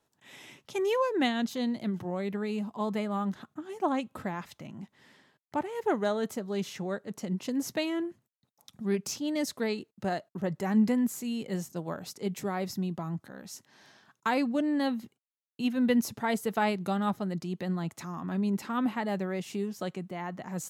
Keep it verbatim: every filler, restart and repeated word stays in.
Can you imagine embroidery all day long? I like crafting, but I have a relatively short attention span. Routine is great, but redundancy is the worst. It drives me bonkers. I wouldn't have even been surprised if I had gone off on the deep end like Tom. I mean, Tom had other issues, like a dad that has